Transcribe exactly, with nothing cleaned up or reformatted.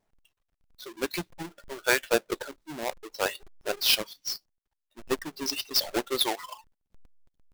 Zum Mittelpunkt am weltweit bekannten Markenzeichen des Landschafts entwickelte sich das Rote Sofa.